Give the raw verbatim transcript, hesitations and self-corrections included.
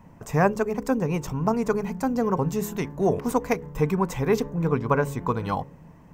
제한적인 핵전쟁이 전방위적인 핵전쟁으로 번질 수도 있고 후속 핵, 대규모 재래식 공격을 유발할 수 있거든요.